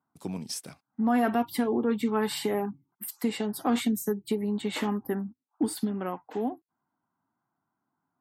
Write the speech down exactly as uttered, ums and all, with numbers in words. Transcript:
komunista. Moja babcia urodziła się w tysiąc osiemset dziewięćdziesiątym ósmym roku.